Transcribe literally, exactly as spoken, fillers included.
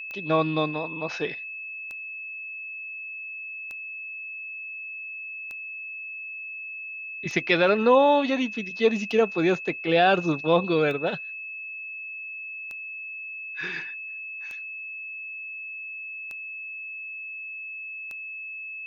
No, no, no, no sé. Y se quedaron, no, ya ni, ya ni siquiera podías teclear, supongo, ¿verdad?